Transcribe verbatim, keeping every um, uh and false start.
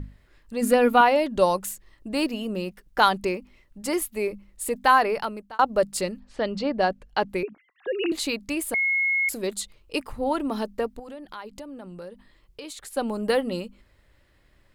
reservoir dogs ਦੇ remake ਕਾਂਟੇ, ਜਿਸ ਦੇ ਸਿਤਾਰੇ ਅਮਿਤਾਭ ਬੱਚਨ, ਸੰਜੇ ਦੱਤ ਅਤੇ ਸੁਨੀਲ ਸ਼ੈੱਟੀ ਸਨ, ਉਸ ਵਿੱਚ ਇੱਕ ਹੋਰ ਮਹੱਤਵਪੂਰਨ ਆਈਟਮ ਨੰਬਰ ਇਸ਼ਕ ਸਮੁੰਦਰ ਨੇ